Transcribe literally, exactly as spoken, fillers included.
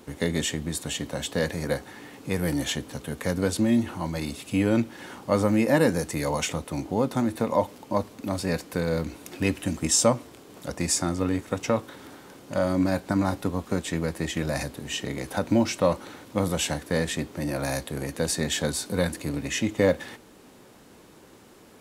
egészségbiztosítás terhére érvényesíthető kedvezmény, amely így kijön, az, ami eredeti javaslatunk volt, amitől azért léptünk vissza a tíz százalékra csak, mert nem láttuk a költségvetési lehetőségét. Hát most a gazdaság teljesítménye lehetővé teszi, és ez rendkívüli siker.